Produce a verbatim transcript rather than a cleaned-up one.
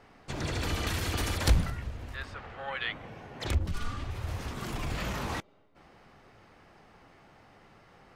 Disappointing.